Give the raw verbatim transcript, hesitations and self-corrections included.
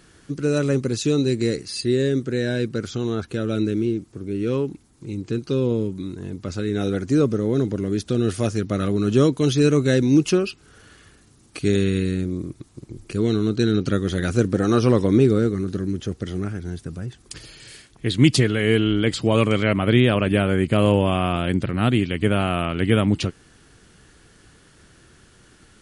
Siempre da la impresión de que siempre hay personas que hablan de mí, porque yo intento pasar inadvertido, pero bueno, por lo visto no es fácil para algunos. Yo considero que hay muchos que, que bueno, no tienen otra cosa que hacer, pero no solo conmigo, ¿eh? Con otros muchos personajes en este país. Es Michel, el exjugador del Real Madrid, ahora ya dedicado a entrenar y le queda, le queda mucho.